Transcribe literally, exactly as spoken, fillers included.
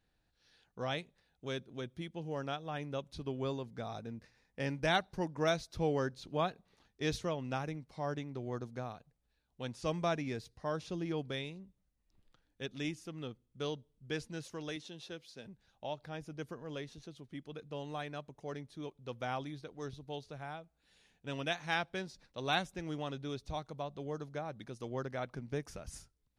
right? With with people who are not lined up to the will of God. And, and that progressed towards what? Israel not imparting the word of God. When somebody is partially obeying, it leads them to build business relationships and all kinds of different relationships with people that don't line up according to the values that we're supposed to have. And then when that happens, the last thing we want to do is talk about the Word of God, because the Word of God convicts us.